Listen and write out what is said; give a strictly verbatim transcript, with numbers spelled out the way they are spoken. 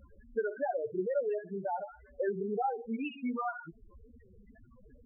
Pero claro, primero voy a explicar el rival legítimo